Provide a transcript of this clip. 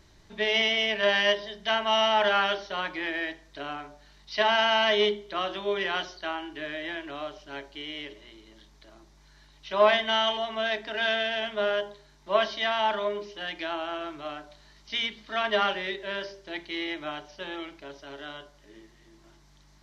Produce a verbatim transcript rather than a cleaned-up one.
Vérezd marassa göttem, se itt az új, aztán dőjön hozzá kérértem. Sajnálom ökrömet, vasjárom szegelmet, Cipra nyelű ösztökémet, szőlke szeretőmet.